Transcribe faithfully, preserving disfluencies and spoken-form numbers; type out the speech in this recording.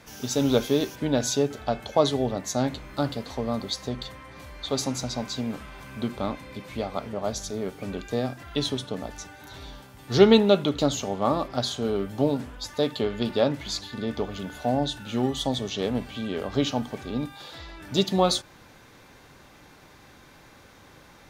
Et ça nous a fait une assiette à trois euros vingt-cinq, un euro quatre-vingts de steak, soixante-cinq centimes de pain, et puis le reste c'est pommes de terre et sauce tomate. Je mets une note de quinze sur vingt à ce bon steak vegan, puisqu'il est d'origine France, bio, sans O G M, et puis riche en protéines. Dites-moi ce